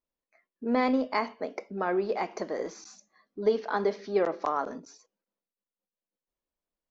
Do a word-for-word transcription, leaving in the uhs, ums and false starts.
Many ethnic Mari activists live under fear of violence.